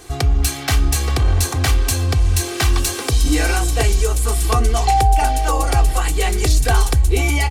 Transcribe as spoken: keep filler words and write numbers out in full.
Не раздается звонок, которого я не ждал, и я